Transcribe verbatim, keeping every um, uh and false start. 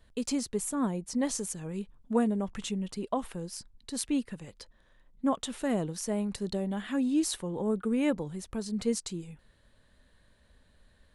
It is besides necessary, when an opportunity offers, to speak of it, not to fail of saying to the donor how useful or agreeable his present is to you.